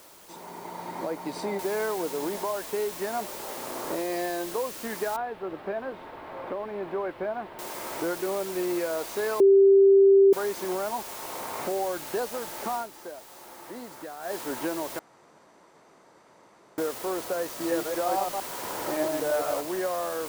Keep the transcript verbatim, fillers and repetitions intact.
like you see there with a rebar cage in them. And those two guys are the Pennas, Tony and Joey Penna. They're doing the uh, sales bracing rental for Desert Concepts. These guys are general their first I C S job, and uh, we are